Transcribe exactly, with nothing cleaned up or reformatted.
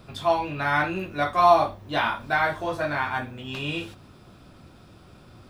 ช่องนั้นแล้วก็อยากได้โฆษณาอันนี้